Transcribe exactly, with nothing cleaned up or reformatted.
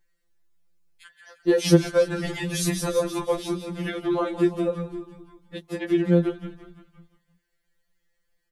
Ya şöyle ben de bir gelir seksen altıda başladığını biliyordum ankette. Bittiğini bilmiyordum.